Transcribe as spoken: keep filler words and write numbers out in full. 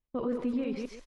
What was the use?